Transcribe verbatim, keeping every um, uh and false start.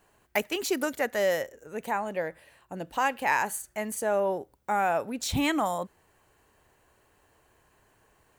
I think she looked at the, the calendar on the podcast. And so uh, we channeled